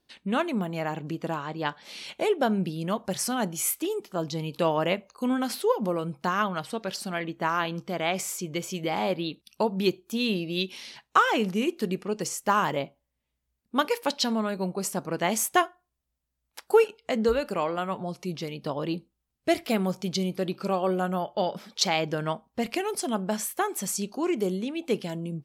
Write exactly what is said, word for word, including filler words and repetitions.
non in maniera arbitraria, e il bambino, persona distinta dal genitore, con una sua volontà, una sua personalità, interessi, desideri, obiettivi, ha il diritto di protestare. Ma che facciamo noi con questa protesta? Qui è dove crollano molti genitori. Perché molti genitori crollano o cedono? Perché non sono abbastanza sicuri del limite che hanno